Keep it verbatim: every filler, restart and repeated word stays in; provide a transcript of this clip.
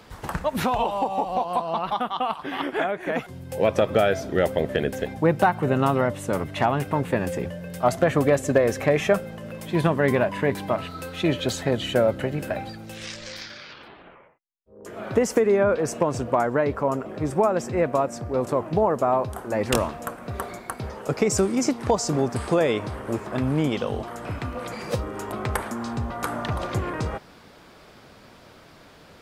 Oh. Okay. What's up, guys? We are Pongfinity. We're back with another episode of Challenge Pongfinity. Our special guest today is Keisha. She's not very good at tricks, but she's just here to show her pretty face. This video is sponsored by Raycon, whose wireless earbuds we'll talk more about later on. Okay, so is it possible to play with a needle?